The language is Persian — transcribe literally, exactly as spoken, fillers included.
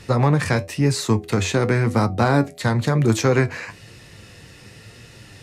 زمان خطی صبح تا شبه و بعد کم کم دچار